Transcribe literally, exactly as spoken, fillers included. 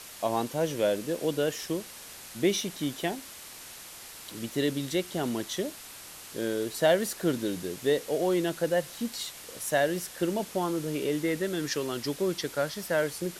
avantaj verdi. O da şu: beş iki iken bitirebilecekken maçı e, servis kırdırdı ve o oyuna kadar hiç servis kırma puanı dahi elde edememiş olan Djokovic'e karşı servisini